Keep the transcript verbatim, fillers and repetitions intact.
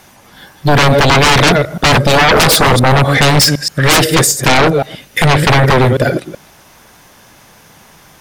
Durante la guerra, partió a su hermano Heinz Riefenstahl en el frente oriental.